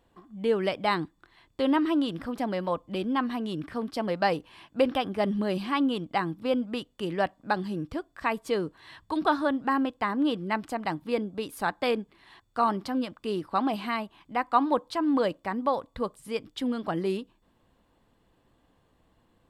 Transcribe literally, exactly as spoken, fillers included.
điều lệ Đảng. Từ năm hai nghìn không trăm mười một đến năm hai nghìn không trăm mười bảy, bên cạnh gần mười hai nghìn đảng viên bị kỷ luật bằng hình thức khai trừ, cũng có hơn ba mươi tám nghìn năm trăm đảng viên bị xóa tên. Còn trong nhiệm kỳ khóa mười hai đã có một trăm mười cán bộ thuộc diện Trung ương quản lý.